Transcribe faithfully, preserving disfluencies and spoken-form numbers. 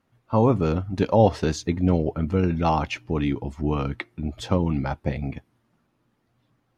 However, the authors ignore a very large body of work in tone mapping.